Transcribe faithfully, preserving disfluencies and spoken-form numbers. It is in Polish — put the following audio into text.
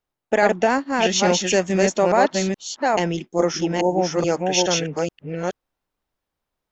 Prawda, że się chce wymiotować? Emil poruszył głową w nieokreślonym.